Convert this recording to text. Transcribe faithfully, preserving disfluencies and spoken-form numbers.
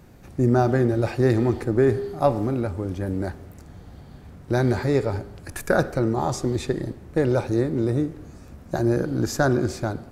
لما بين لحييه ومنكبيه عظم له الجنة، لأن حقيقة تتأتى المعاصي من شيئين بين اللحيين اللي هي يعني لسان الإنسان